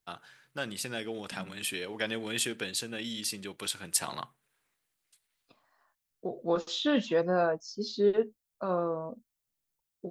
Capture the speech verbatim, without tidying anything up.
啊，那你现在跟我谈文学，我感觉文学本身的意义性就不是很强了。我我是觉得，其实呃，